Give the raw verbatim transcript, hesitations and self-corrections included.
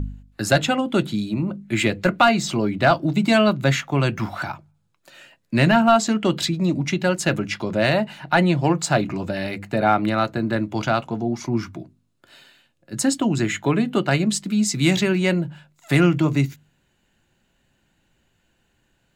Začalo to tím, že Trpajs Lojda uviděl ve škole ducha. Nenahlásil to třídní učitelce Vlčkové ani Holcajtlové, která měla ten den pořádkovou službu. Cestou ze školy to tajemství svěřil jen Fildovi